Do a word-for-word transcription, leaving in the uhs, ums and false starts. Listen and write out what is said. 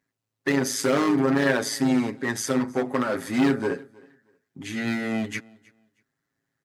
pensando, né, assim, pensando um pouco na vida, de, de